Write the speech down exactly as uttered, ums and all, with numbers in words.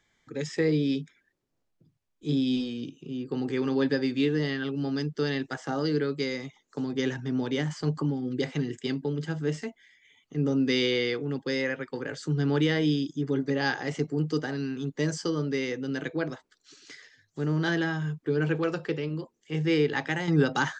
crece y, y, y como que uno vuelve a vivir en algún momento en el pasado. Yo creo que como que las memorias son como un viaje en el tiempo muchas veces, en donde uno puede recobrar sus memorias y, y volver a, a ese punto tan intenso donde, donde recuerdas. Bueno, uno de los primeros recuerdos que tengo es de la cara de mi papá.